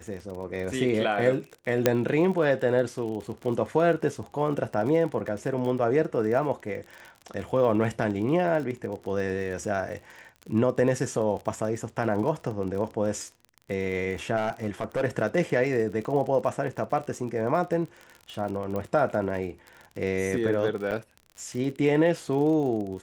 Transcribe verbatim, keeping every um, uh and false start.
es eso, porque sí, sí claro. el, el Elden Ring puede tener su, sus puntos fuertes, sus contras también, porque al ser un mundo abierto, digamos que el juego no es tan lineal, ¿viste? Vos podés, o sea, no tenés esos pasadizos tan angostos donde vos podés eh, ya el factor estrategia ahí de, de cómo puedo pasar esta parte sin que me maten, ya no, no está tan ahí. Eh, sí, pero es verdad. Sí tiene sus,